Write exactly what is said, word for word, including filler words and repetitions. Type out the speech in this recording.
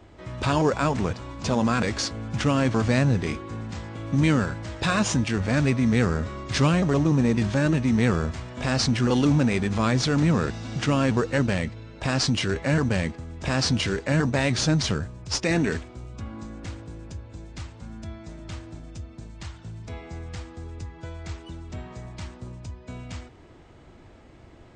Power outlet, telematics, driver vanity. Mirror, passenger vanity mirror, driver illuminated vanity mirror, passenger illuminated visor mirror, driver airbag, passenger airbag, passenger airbag sensor, standard.